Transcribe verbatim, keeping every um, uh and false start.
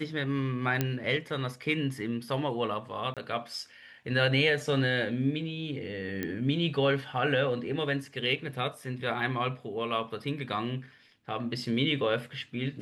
ich mit meinen Eltern als Kind im Sommerurlaub war, da gab es in der Nähe so eine Mini, äh, Minigolfhalle und immer wenn es geregnet hat, sind wir einmal pro Urlaub dorthin gegangen, haben ein bisschen Minigolf gespielt.